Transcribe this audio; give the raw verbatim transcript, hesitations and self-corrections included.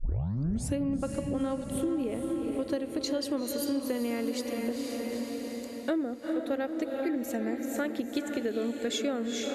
Sevimli bakıp onu avutsun diye fotoğrafı çalışma masasının üzerine yerleştirdi. Ama fotoğraftaki gülümseme sanki gitgide donuklaşıyormuş.